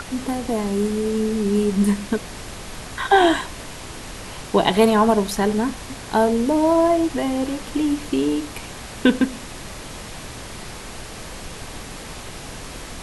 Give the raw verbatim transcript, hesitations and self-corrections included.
انت بعيد. واغاني عمر وسلمى، الله يبارك لي فيك.